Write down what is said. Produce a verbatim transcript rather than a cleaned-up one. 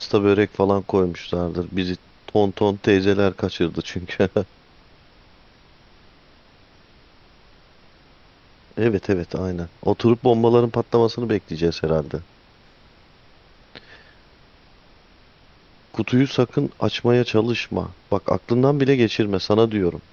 Pasta börek falan koymuşlardır. Bizi ton ton teyzeler kaçırdı çünkü. Evet, evet, aynen. Oturup bombaların patlamasını bekleyeceğiz herhalde. Kutuyu sakın açmaya çalışma. Bak, aklından bile geçirme, sana diyorum.